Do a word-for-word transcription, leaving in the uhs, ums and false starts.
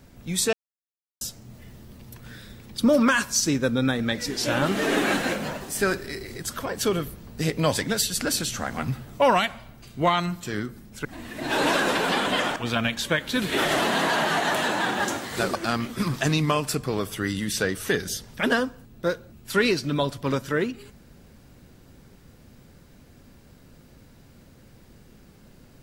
You said it's more mathsy than the name makes it sound. Still, it's quite sort of hypnotic. Let's just let's just try one. All right. One, two, three. Was unexpected. No, um, any multiple of three, you say fizz. I know, but three isn't a multiple of three.